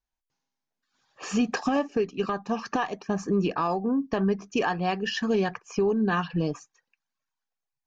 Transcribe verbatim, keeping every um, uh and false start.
Sie träufelt ihrer Tochter etwas in die Augen, damit die allergische Reaktion nachlässt.